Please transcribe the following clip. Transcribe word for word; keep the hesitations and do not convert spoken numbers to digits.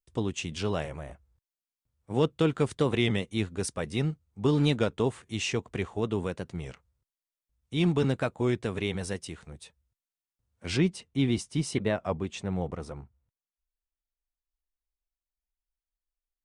получить желаемое. Вот только в то время их господин был не готов еще к приходу в этот мир. Им бы на какое-то время затихнуть, жить и вести себя обычным образом.